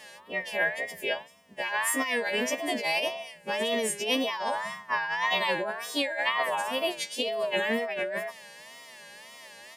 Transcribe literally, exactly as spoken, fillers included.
your character to feel. That's my writing tip of the day. My name is Danielle, uh, and I work here at Lockheed H Q, and I'm the writer.